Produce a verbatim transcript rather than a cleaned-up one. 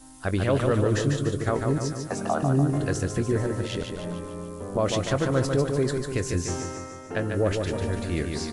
I beheld her emotions with a countenance as unmoved as the figurehead of the ship, while she covered my still face with kisses and washed it in her tears.